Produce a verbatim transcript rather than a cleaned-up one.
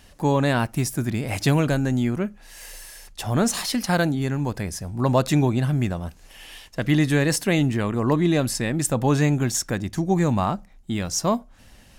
권의 아티스트들이 애정을 갖는 이유를 저는 사실 잘은 이해를 못하겠어요. 물론 멋진 곡이긴 합니다만. 자, 빌리 조엘의 스트레인저 그리고 로비 윌리엄스의 미스터 보쟁글스까지 두 곡의 음악 이어서